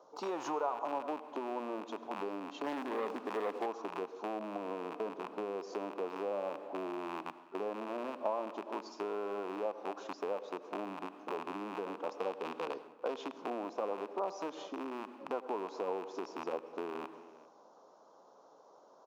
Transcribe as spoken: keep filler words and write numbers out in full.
Tiejura am avut un început de incendiu, adică de la coșul de fum, pentru că se încălzea cu lemne, a început să ia foc și să iasă fum dintr-o grindă încastrată în pereche. A ieșit fumul în sala de clasă și de acolo s-a obsesizat